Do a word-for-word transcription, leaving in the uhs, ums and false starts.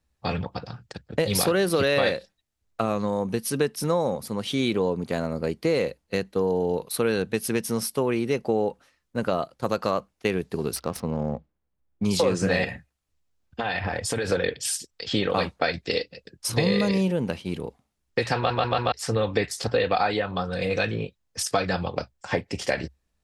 あるのかな。え、今、それぞいっぱい。れ、あの、別々の、そのヒーローみたいなのがいて、えっと、それぞれ別々のストーリーで、こう、なんか戦ってるってことですか？その、そうでにじゅうぐらい。すね。はいはい。それぞれヒーローがいっあ、ぱいいて、そんなにいで、るんだ、ヒーロで、たまままその別、例えばアイアンマンの映画にスパイダーマンが入ってきたり